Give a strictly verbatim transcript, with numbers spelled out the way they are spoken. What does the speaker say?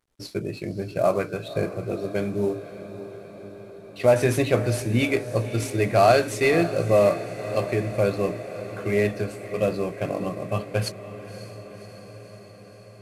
für dich irgendwelche Arbeit erstellt hat. Also wenn du, ich weiß jetzt nicht, ob das, leg, ob das legal zählt, aber auf jeden Fall so creative oder so, keine Ahnung, einfach best